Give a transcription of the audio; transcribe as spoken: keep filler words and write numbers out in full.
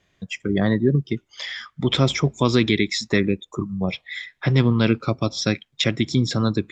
çıkıyor. Yani diyorum ki bu tarz çok fazla gereksiz devlet kurumu var. Hani bunları kapatsak içerideki insana da